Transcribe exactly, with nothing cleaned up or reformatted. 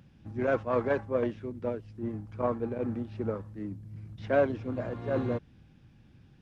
رفاقت با ایشون داشتیم، کاملا میشناختیم، شأنشون عجل